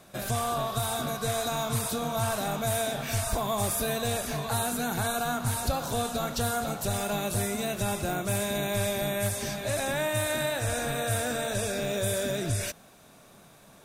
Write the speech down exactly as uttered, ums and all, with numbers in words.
فاقم دلم تو حرمه، فاصله از حرم تا خدا کمتر از یه قدمه.